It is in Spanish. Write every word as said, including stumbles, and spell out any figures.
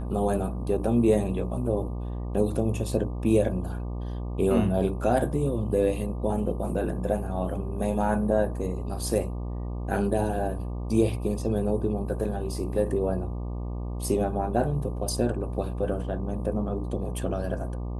No, bueno, yo también, yo cuando me gusta mucho hacer piernas y bueno, Mm, el cardio de vez en cuando, cuando el entrenador me manda que, no sé, anda diez quince minutos y montate en la bicicleta y bueno, si me mandaron, tocó hacerlo, pues, pero realmente no me gustó mucho, la verdad.